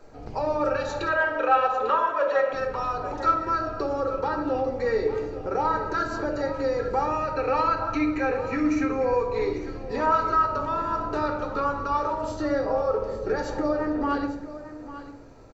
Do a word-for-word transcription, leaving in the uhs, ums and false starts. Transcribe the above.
और रेस्टोरेंट रात नौ बजे के बाद मुकम्मल तौर बंद होंगे। रात दस बजे के बाद रात की कर्फ्यू शुरू होगी। लिहाजा तमाम दुकानदारों से और रेस्टोरेंट मालिक